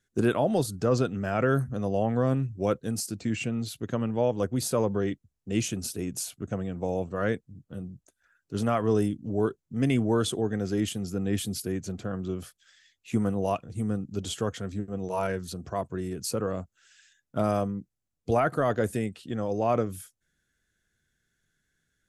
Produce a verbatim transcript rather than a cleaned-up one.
that it almost doesn't matter in the long run what institutions become involved. Like we celebrate nation states becoming involved, right? And there's not really wor- many worse organizations than nation states in terms of human lot, human, the destruction of human lives and property, et cetera. Um, BlackRock, I think, you know, a lot of